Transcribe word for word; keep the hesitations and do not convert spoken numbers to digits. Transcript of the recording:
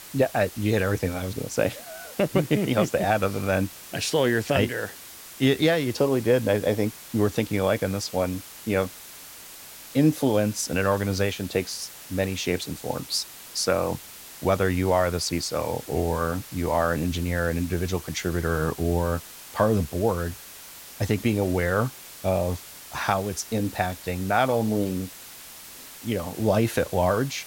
Yeah, I, you hit everything that I was going to say. Anything else to add other than... I stole your thunder. I, yeah, you totally did. I, I think you were thinking alike on this one. You know, influence in an organization takes many shapes and forms. So whether you are the C I S O or you are an engineer, an individual contributor, or part of the board, I think being aware of how it's impacting not only, you know, life at large,